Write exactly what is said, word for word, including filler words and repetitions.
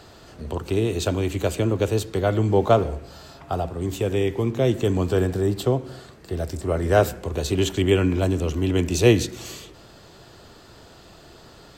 porque esa modificación lo que hace es pegarle un bocado a la provincia de Cuenca y que monte en entredicho que la titularidad, porque así lo escribieron en el año dos mil veintiséis,